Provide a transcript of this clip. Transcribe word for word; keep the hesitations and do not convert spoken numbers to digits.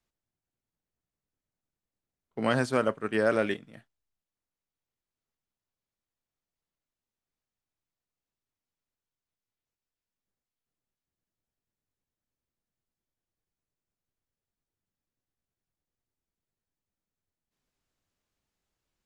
¿Cómo es eso de la prioridad de la línea?